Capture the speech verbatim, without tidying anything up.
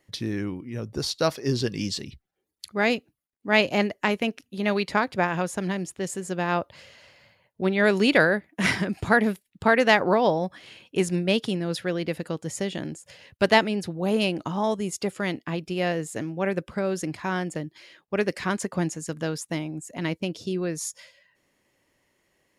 to, you know, this stuff isn't easy. Right. Right. And I think, you know, we talked about how sometimes this is about when you're a leader, part of part of that role is making those really difficult decisions. But that means weighing all these different ideas and what are the pros and cons and what are the consequences of those things. And I think he was